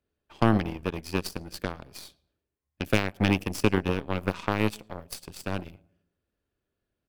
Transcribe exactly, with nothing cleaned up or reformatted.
harmony that exists in the skies. In fact, many considered it one of the highest arts to study.